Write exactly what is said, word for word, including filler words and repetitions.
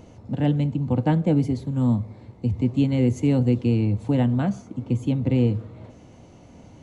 realmente importante. A veces uno este, tiene deseos de que fueran más y que siempre